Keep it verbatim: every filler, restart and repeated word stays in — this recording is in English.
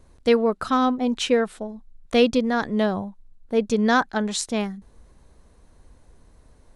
They were calm and cheerful. They did not know. They did not understand.